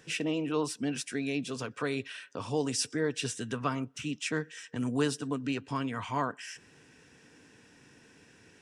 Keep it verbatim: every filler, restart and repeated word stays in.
angels, ministering angels, I pray the Holy Spirit, just a divine teacher and wisdom would be upon your heart.